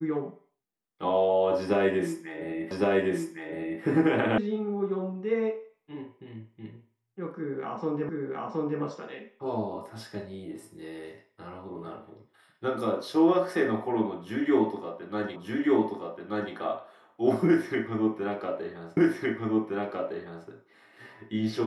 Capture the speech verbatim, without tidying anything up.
不要。ああ、時代ですね。時代ですね。友人を呼んで、うんうんうん。よく遊んで、遊んでましたね。ああ、確かにいいですね。なるほど、なるほど。なんか、小学生の頃の授業とかって何、授業とかって何か覚えてることって何かあったりします覚えてることって何かあったりします印象